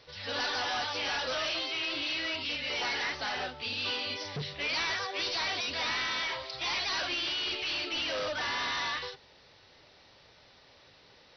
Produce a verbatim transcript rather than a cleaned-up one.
Cause I thought watching I go into you and give it one I saw the peace. When I speak I think that that's how we be me over.